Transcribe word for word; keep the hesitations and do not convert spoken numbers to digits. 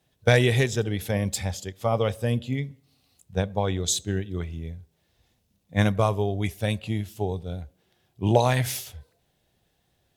Bow your heads, that'll be fantastic. Father, I thank you that by your Spirit you're here. And above all, we thank you for the life